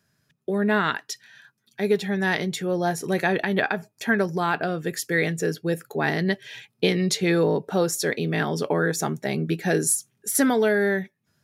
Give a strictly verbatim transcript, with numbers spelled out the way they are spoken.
or not. I could turn that into a lesson. Like I, I know I've turned a lot of experiences with Gwen into posts or emails or something, because similar